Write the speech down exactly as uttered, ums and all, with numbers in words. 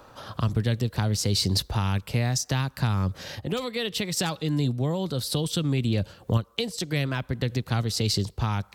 on productive conversations podcast dot com. And don't forget to check us out in the world of social media. We're on Instagram at Productive Conversations Podcast.